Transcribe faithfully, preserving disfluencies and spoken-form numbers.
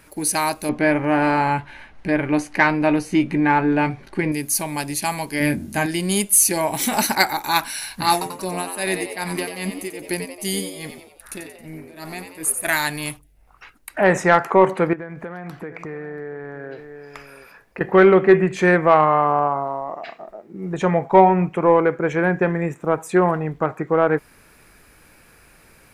accusato per, eh, per lo scandalo Signal, quindi insomma diciamo che dall'inizio ha, ha- ha avuto una serie di cambiamenti repentini che mm, veramente strani. Eh, si è accorto evidentemente che, che quello che diceva, diciamo, contro le precedenti amministrazioni, in particolare